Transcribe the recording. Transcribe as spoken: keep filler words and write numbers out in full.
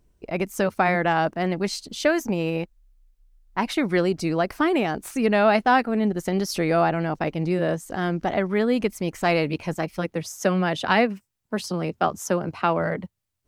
I get so fired up, and which shows me I actually really do like finance. You know, I thought going into this industry, oh, I don't know if I can do this. Um, but it really gets me excited because I feel like there's so much. I've personally felt so empowered